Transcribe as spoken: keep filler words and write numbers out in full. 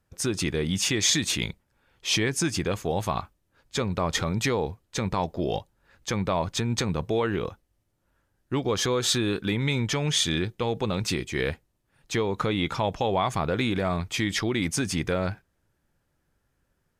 自己的一切事情，学自己的佛法，证到成就，证到果，证到真正的般若。如果说是临命终时都不能解决，就可以靠破瓦法的力量去处理自己的